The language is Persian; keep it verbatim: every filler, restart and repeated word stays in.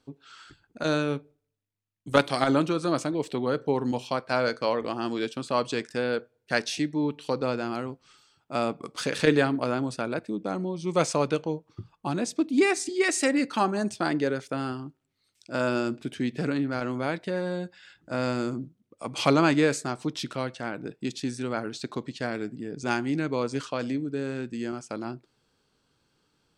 و تا الان جزء مثلا گفتگوهای پر مخاطب کارگاه هم بوده، چون سابجکت کچی بود، خود آدم رو خیلی هم آدم مسلطی بود بر موضوع و صادق و آنست بود. یه یه سری کامنت من گرفتم تو توییتر و این ور اون ور که حالا مگه اسنپفود چی کار کرده، یه چیزی رو برداشته کپی کرده دیگه، زمین بازی خالی بوده دیگه، مثلا